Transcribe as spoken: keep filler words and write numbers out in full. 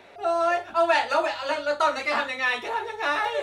เฮ้ยเอาแหวนแล้วแหวนแล้วตอนนั้นแกทำยังไงแกทำยังไง